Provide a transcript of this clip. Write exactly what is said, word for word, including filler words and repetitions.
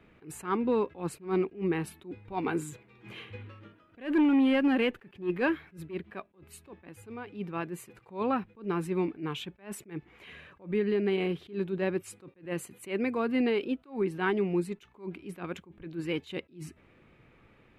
Ansambl osnovan u mestu Pomaz. Predano mi je jedna retka knjiga, zbirka od sto pesama i dvadeset kola pod nazivom Naše pesme. Objavljena je hiljadu devetsto pedeset sedme. godine i to u izdanju muzičkog izdavačkog preduzeća iz